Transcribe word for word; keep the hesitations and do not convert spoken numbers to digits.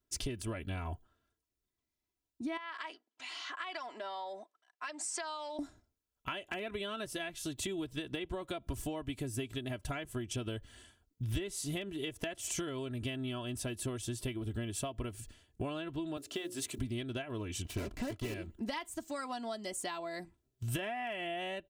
kids right now. Yeah, I I don't know. I'm so... I, I gotta be honest, actually, too, with the, they broke up before because they didn't have time for each other. This, him, if that's true, and again, you know, inside sources, take it with a grain of salt, but if Orlando Bloom wants kids, this could be the end of that relationship. It could again. Be. That's the four one one this hour. That